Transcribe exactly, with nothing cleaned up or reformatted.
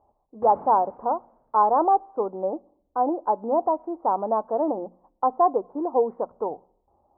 याचा अर्थ आरामात सोडणे आणि अज्ञाताशी सामना करणे असा देखील होऊ शकतो.